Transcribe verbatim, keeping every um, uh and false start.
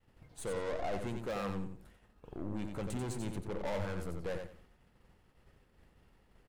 So I think um, we continuously need to put all hands on deck